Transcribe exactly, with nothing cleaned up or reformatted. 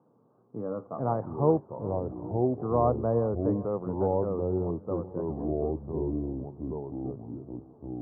Yeah, that's not. And I hope, and I hope Gerard Mayo takes over as head coach once Belichick gets